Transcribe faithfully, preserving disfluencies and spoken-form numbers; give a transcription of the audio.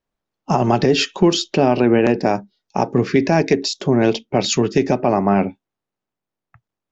El mateix curs de la Ribereta aprofita aquests túnels per sortir cap a la mar.